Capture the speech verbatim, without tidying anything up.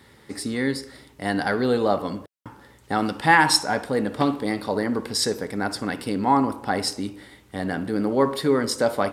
six years, and I really love them. Now in the past, I played in a punk band called Amber Pacific, and that's when I came on with Paiste, and I'm doing the Warped Tour and stuff like